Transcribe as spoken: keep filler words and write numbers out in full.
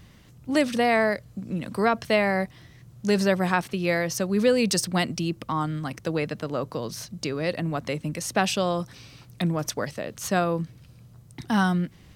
lived there, you know, grew up there, lives there for half the year. So we really just went deep on like the way that the locals do it and what they think is special and what's worth it. So um,